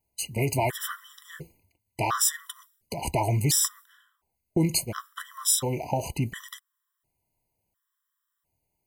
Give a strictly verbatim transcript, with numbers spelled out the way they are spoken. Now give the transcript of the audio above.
weltweit da auch darum wissen und soll auch die